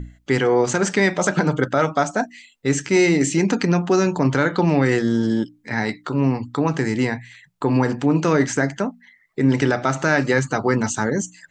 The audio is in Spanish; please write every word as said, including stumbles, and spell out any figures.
Pero ¿sabes qué me pasa cuando preparo pasta? Es que siento que no puedo encontrar como el, ay, ¿cómo, cómo te diría? Como el punto exacto en el que la pasta ya está buena, ¿sabes?